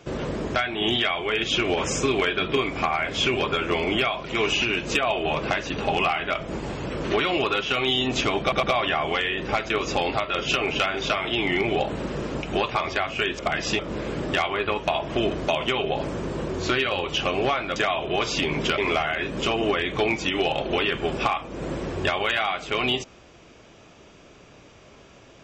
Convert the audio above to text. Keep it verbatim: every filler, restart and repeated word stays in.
但你亚威是我四围的盾牌，是我的荣耀，又是叫我抬起头来的。我用我的声音求告告亚威，他就从他的圣山上应允我。我躺下睡，百姓亚威都保护保佑我。虽有成万的叫我醒着来，周围攻击我，我也不怕。亚威啊，求你